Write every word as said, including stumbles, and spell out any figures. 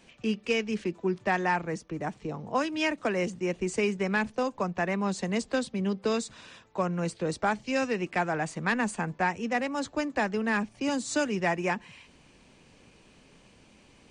y que dificulta la respiración. Hoy miércoles dieciséis de marzo contaremos en estos minutos con nuestro espacio dedicado a la Semana Santa y daremos cuenta de una acción solidaria